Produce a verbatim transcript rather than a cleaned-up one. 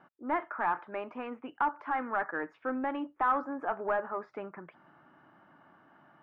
Netcraft maintains the uptime records for many thousands of web hosting computers.